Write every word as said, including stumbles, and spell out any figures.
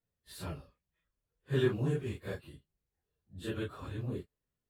ଶାଳ, ହେଲେ ମୁଁ ଏବେ ଏକାକୀ। ଯେବେ ଘରେ ମୁଁ